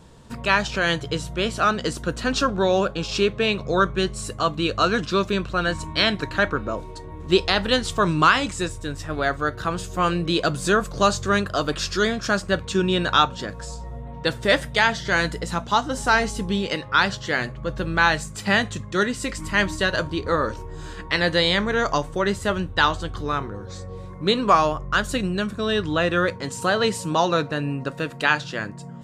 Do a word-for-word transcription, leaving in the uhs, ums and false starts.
gas giant is based on its potential role in shaping orbits of the other Jovian planets and the Kuiper Belt. The evidence for my existence, however, comes from the observed clustering of extreme trans-Neptunian objects. The fifth gas giant is hypothesized to be an ice giant with a mass ten to thirty-six times that of the Earth and a diameter of forty-seven thousand kilometers. Meanwhile, I'm significantly lighter and slightly smaller than the fifth gas giant,